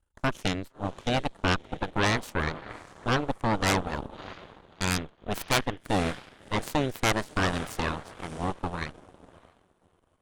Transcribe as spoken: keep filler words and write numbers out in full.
Hutchins will clear the club with a grand slam long before they will, and, with second third, they soon satisfy themselves and walk away.